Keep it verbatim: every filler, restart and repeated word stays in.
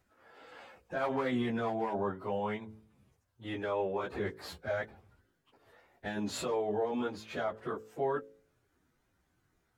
That way you know where we're going, you know what to expect. And so Romans chapter four,